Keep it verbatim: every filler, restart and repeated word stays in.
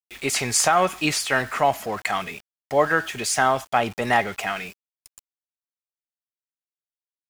is in southeastern Crawford County, bordered to the south by Venango County.